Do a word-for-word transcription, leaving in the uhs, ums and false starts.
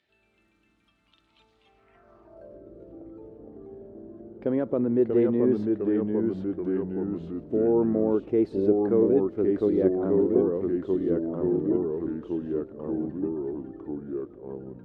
Coming up on the midday news, the midday news, midday news, four more cases of COVID for the Kodiak Island Borough.